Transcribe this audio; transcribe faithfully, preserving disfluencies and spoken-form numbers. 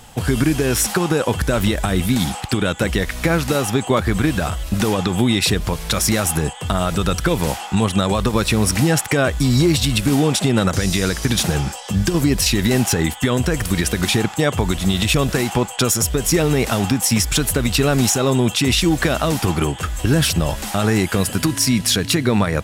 Hybrydę Skodę Octavia i V, która tak jak każda zwykła hybryda doładowuje się podczas jazdy, a dodatkowo można ładować ją z gniazdka i jeździć wyłącznie na napędzie elektrycznym. Dowiedz się więcej w piątek, dwudziestego sierpnia po godzinie dziesiątej podczas specjalnej audycji z przedstawicielami salonu Ciesiłka Auto Group. Leszno, Aleje Konstytucji trzeciego maja.